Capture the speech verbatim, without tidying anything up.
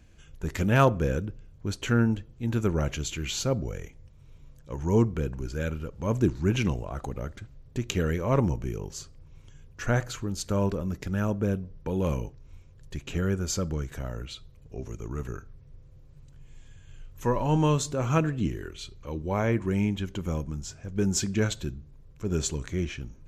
The canal bed was turned into the Rochester subway. A road bed was added above the original aqueduct to carry automobiles. Tracks were installed on the canal bed below to carry the subway cars over the river. For almost a hundred years, a wide range of developments have been suggested for this location.